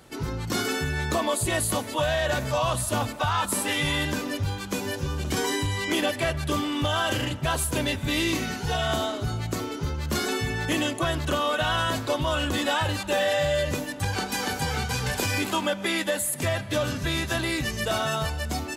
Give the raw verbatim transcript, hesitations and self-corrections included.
Como si eso fuera cosa fácil. Mira que tú marcaste mi vida y no encuentro ahora cómo olvidarte. Y tú me pides que te olvide, linda.